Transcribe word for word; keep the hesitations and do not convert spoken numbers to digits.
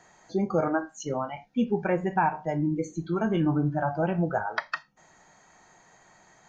Alla sua incoronazione, Tipu prese parte all'investitura del nuovo imperatore Mughal.